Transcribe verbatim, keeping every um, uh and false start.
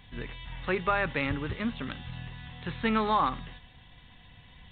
music played by a band with instruments, to sing along.